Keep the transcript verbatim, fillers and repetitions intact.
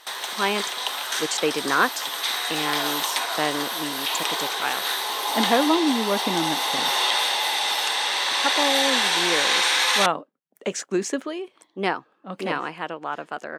client, which they did not, and then we took it to trial. And how long were you working on that case? A couple years. Wow. Exclusively? No. Okay. No, I had a lot of other